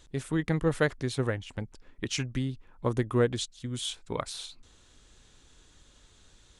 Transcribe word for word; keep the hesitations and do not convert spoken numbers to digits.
If we can perfect this arrangement, it should be of the greatest use to us.